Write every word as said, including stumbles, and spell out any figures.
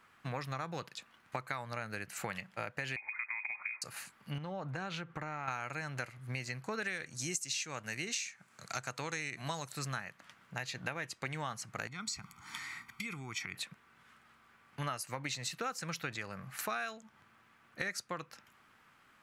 можно работать, пока он рендерит в фоне. Опять же, но даже про рендер в медиаэнкодере есть еще одна вещь, о которой мало кто знает. Значит, давайте по нюансам пройдемся. В первую очередь, у нас в обычной ситуации мы что делаем? Файл, экспорт,